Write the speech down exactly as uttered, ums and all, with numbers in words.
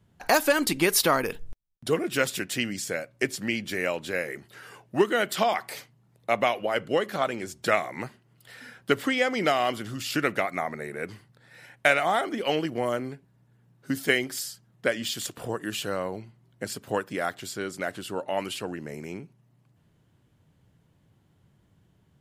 F M to get started. Don't adjust your T V set. It's me, J L J. We're going to talk about why boycotting is dumb, the pre-Emmy noms and who should have got nominated, and I'm the only one who thinks that you should support your show and support the actresses and actors who are on the show remaining.